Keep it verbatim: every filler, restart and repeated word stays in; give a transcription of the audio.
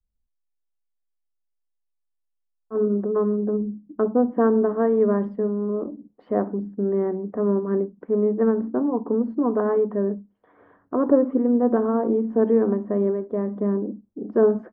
Anladım, anladım. Aslında sen daha iyi versiyonunu şey yapmışsın yani. Tamam, hani filmi izlememişsin ama okumuşsun, o daha iyi tabii. Ama tabii filmde daha iyi sarıyor mesela yemek yerken. Can